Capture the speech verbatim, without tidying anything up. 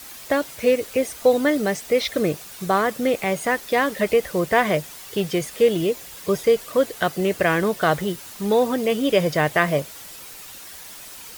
तब फिर इस कोमल मस्तिष्क में बाद में ऐसा क्या घटित होता है कि जिसके लिए उसे खुद अपने प्राणों का भी मोह नहीं रह जाता है।